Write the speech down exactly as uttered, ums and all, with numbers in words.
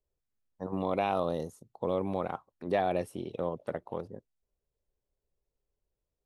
El morado es, color morado. Ya ahora sí, otra cosa.